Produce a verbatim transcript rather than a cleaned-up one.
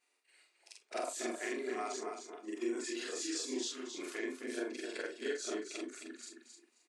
Das sind einige Maßnahmen, mit denen sich Rassismus und Fremdenfeindlichkeit wirksam bekämpfen.